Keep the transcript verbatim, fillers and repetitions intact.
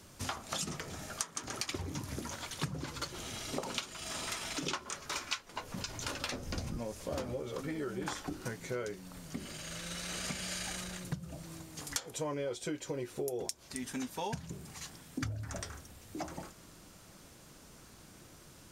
My phone was up here. It is. Okay. What time now? It's two twenty-four. two twenty-four.